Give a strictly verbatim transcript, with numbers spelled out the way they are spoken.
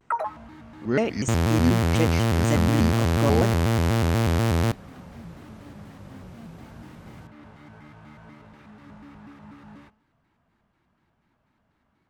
Where is the Church Assembly of God?